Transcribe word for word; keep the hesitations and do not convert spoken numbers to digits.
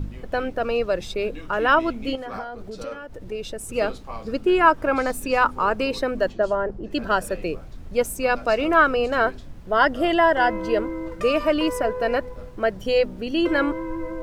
गतं तमे वर्षे अलावुद्दीनः गुजरात् देशस्य द्वितीयाक्रमणस्य आदेशं दत्तवान् इति भासते, यस्य परिणामेन वाघेला राज्यं देहली सल्तनत् मध्ये विलीनम्